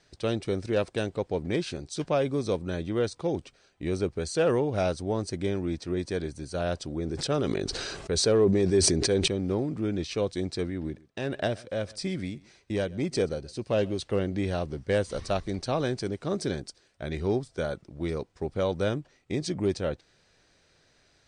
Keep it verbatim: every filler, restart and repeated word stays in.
twenty twenty-three African Cup of Nations, Super Eagles of Nigeria's coach Jose Peseiro has once again reiterated his desire to win the tournament. Peseiro made this intention known during a short interview with N F F T V. He admitted that the Super Eagles currently have the best attacking talent in the continent, and he hopes that will propel them into greater